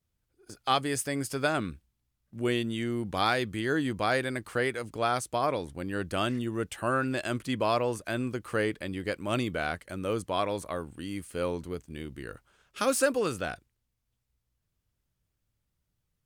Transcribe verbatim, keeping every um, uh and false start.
obvious things to them. When you buy beer, you buy it in a crate of glass bottles. When you're done, you return the empty bottles and the crate and you get money back, and those bottles are refilled with new beer. How simple is that?